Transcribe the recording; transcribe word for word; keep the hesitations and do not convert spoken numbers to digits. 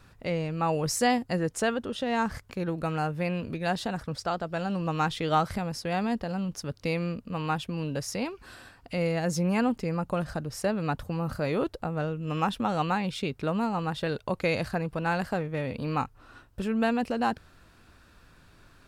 מה הוא עושה, איזה צוות הוא שייך, כאילו גם להבין, בגלל שאנחנו סטארט-אפ, אין לנו ממש היררכיה מסוימת, אין לנו צוותים ממש מונדסים, אז עניין אותי מה כל אחד עושה ומה תחום האחריות, אבל ממש מהרמה האישית, לא מהרמה של, אוקיי, איך אני פונה אליך ועם מה. פשוט באמת לדעת.